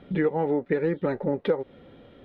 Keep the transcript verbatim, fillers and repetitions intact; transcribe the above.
Durant vos périples, un conteur